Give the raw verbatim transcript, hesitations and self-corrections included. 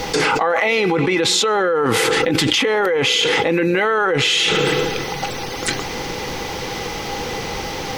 Our aim would be to serve and to cherish and to nourish